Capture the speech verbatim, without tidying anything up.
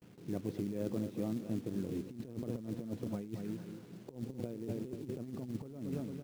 y la posibilidad de conexión entre los distintos departamentos de nuestro país con Punta del Este y también con Colonia.